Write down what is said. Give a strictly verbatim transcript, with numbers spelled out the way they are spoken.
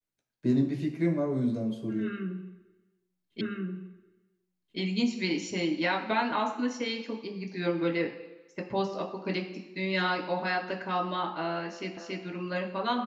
Benim bir fikrim var, o yüzden soruyorum. Hmm. İlginç bir şey. Ya ben aslında şeyi çok ilgi duyuyorum, böyle işte post apokaliptik dünya, o hayatta kalma e, şey şey durumları falan.